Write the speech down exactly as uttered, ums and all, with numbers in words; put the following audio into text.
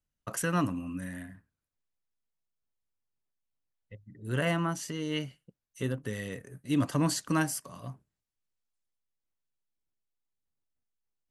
学生なんだもんね。え羨ましい。え、だって、今楽しくないですか？